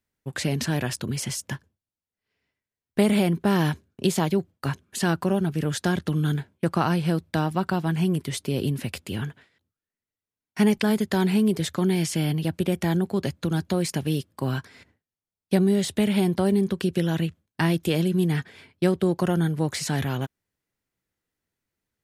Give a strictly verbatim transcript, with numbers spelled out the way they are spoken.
sairastumisesta. Perheen pää, isä Jukka, saa koronavirustartunnan, joka aiheuttaa vakavan hengitystieinfektion. Hänet laitetaan hengityskoneeseen ja pidetään nukutettuna toista viikkoa, ja myös perheen toinen tukipilari, äiti eli minä, joutuu koronan vuoksi sairaalaan.